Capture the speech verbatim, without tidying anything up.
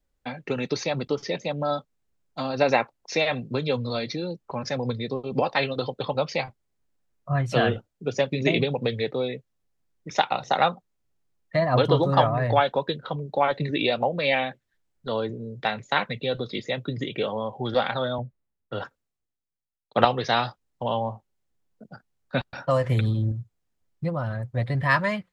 À, thường thì tôi xem thì tôi sẽ xem ờ, ờ, ra rạp xem với nhiều người, chứ còn xem một mình thì tôi bó tay luôn, tôi không tôi không dám xem. Ôi trời. Ừ, tôi xem phim dị Thế với một mình thì tôi sợ sợ lắm. thế là ông Với tôi thua cũng tôi không rồi. coi có kinh không coi kinh dị à, máu me rồi tàn sát này kia, tôi chỉ xem kinh dị kiểu hù dọa thôi không. Ừ. Còn ông thì sao? Ông, ông, Tôi thì nếu mà về trinh thám ấy